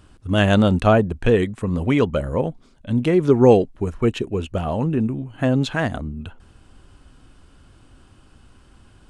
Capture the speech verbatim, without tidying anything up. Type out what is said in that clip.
The man untied the pig from the wheelbarrow and gave the rope with which it was bound into Hen's hand.